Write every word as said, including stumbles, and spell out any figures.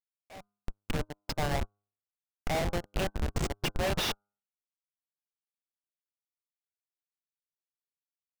time and in the situation.